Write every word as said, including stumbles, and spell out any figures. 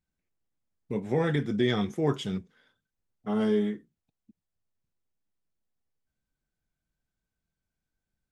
But before I get to Dion Fortune, I